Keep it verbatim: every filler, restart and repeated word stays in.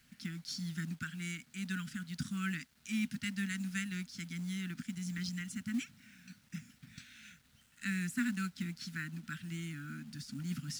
qui va nous parler et de l'enfer du troll et peut-être de la nouvelle qui a gagné le prix des Imaginales cette année. Euh, Sarah Dock qui va nous parler euh, de son livre